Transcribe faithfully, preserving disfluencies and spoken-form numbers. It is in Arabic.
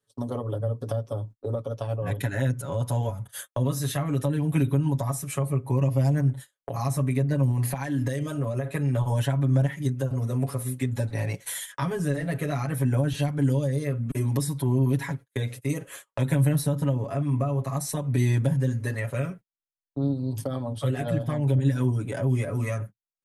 نجرب الاكلات بتاعتها، بيقولوا اكلاتها حلوه قوي. اكلات اه طبعا. هو بص، الشعب الايطالي ممكن يكون متعصب شويه في الكوره فعلا، وعصبي جدا ومنفعل دايما، ولكن هو شعب مرح جدا ودمه خفيف جدا يعني. عامل زينا كده، عارف اللي هو الشعب اللي هو ايه، بينبسط ويضحك كتير، ولكن في نفس الوقت لو قام بقى واتعصب بيبهدل الدنيا، فاهم. امم فاهمك بشكل الاكل بتاعهم حلو. جميل قوي قوي قوي يعني.